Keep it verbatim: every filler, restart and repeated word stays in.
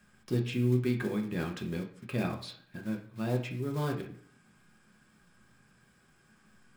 that you would be going down to milk the cows, and I'm glad you reminded me.